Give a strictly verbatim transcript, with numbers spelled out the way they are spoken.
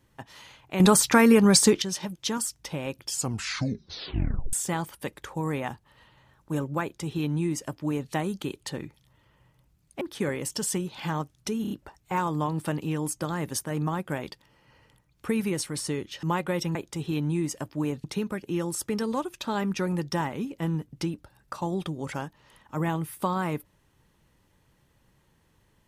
And Australian researchers have just tagged some shots South Victoria. We'll wait to hear news of where they get to. I'm curious to see how deep our longfin eels dive as they migrate. Previous research migrating wait to hear news of where temperate eels spend a lot of time during the day in deep cold water, around five